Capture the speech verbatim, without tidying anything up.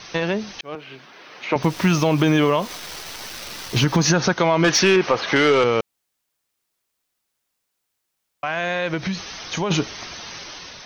Tu vois, je, je suis un peu plus dans le bénévolat. Je considère ça comme un métier parce que... Euh... Ouais, mais plus... Tu vois, je...